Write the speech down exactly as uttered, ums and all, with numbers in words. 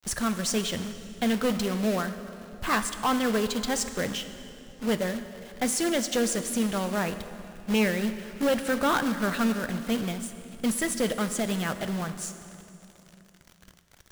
This conversation, and a good deal more, passed on their way to Testbridge, whither, as soon as Joseph seemed all right, Mary, who had forgotten her hunger and faintness, insisted on setting out at once.